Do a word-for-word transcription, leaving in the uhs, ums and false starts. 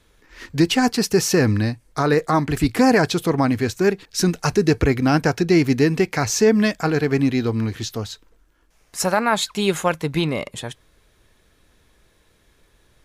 De ce aceste semne ale amplificării acestor manifestări sunt atât de pregnante, atât de evidente ca semne ale revenirii Domnului Hristos? Satana știe foarte bine și